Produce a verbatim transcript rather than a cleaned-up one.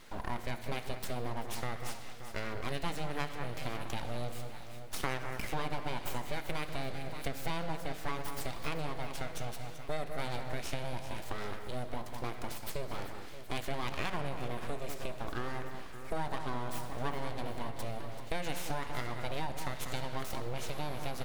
I feel connected to a lot of trucks, um, and it doesn't even have to be Connecticut. We've traveled quite a bit, so if you're connected to film with your friends to any other churches, we would really appreciate it if uh, you would be able to connect us to them. And if you're like, I don't even know who these people are, who are the hosts, what are they going to go do? Here's a short uh, video Church did of us in Michigan. It gives